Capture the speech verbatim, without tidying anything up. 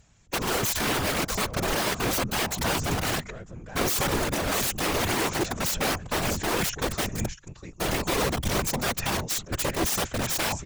At least we have a clip of the elevators about to drive them back. Drive them back. Suddenly the rest came over to the spot and was vanished completely. Completely. They were able to cancel their towels. The tickets set for themselves.